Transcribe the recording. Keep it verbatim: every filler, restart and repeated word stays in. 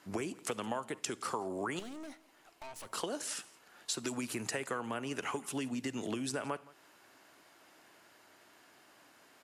wait for the market to careen off a cliff so that we can take our money that hopefully we didn't lose that much?